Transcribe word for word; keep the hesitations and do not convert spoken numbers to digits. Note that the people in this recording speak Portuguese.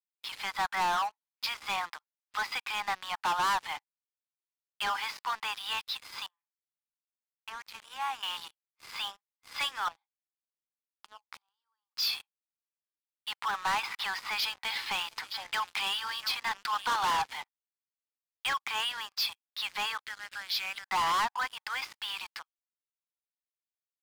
que fez Abraão, dizendo: Você crê na minha palavra? Eu responderia que sim. Eu diria a ele: Sim, Senhor. Eu creio em ti. E por mais que eu seja imperfeito, eu creio em ti na tua palavra. Eu creio em ti, que veio pelo Evangelho da água e do Espírito.